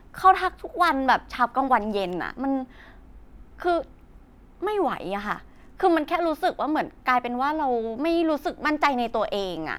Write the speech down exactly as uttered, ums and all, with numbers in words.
เข้าทักทุกวันแบบเช้ากลางวันเย็นอะมันคือไม่ไหวอะค่ะคือมันแค่รู้สึกว่าเหมือนกลายเป็นว่าเราไม่รู้สึกมั่นใจในตัวเองอะ